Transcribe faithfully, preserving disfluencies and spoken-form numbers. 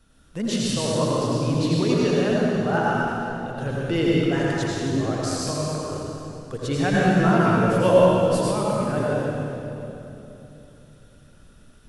Then she saw Ruggles and she waved at them and laughed, and her big blackish blue eyes sparkled. But she hadn't been laughing before, sparkling either.